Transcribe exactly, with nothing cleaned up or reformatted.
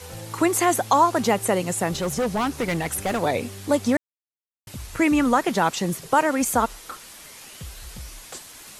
Quince has all the jet-setting essentials you'll want for your next getaway, like your premium luggage options, buttery soft